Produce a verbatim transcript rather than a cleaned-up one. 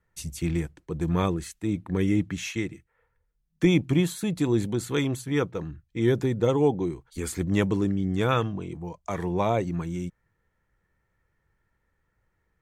десяти лет подымалась ты к моей пещере. Ты присытилась бы своим светом и этой дорогою, если б не было меня, моего орла и моей